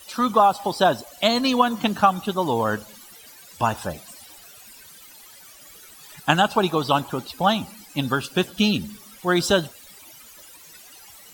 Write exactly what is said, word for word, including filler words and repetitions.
true gospel says anyone can come to the Lord by faith. And that's what he goes on to explain in verse fifteen, where he says,